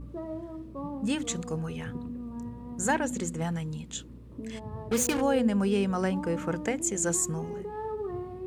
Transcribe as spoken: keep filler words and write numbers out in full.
Дівчинко моя, зараз різдвяна ніч. Усі воїни моєї маленької фортеці заснули.